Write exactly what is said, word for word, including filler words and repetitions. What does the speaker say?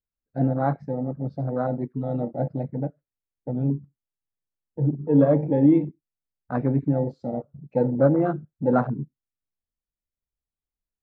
انا العكس يا عمر، صاحب قاعد يقنعنا باكله كده. تمام. الاكله دي عجبتني أوي الصراحة، كانت بامية بلحمة.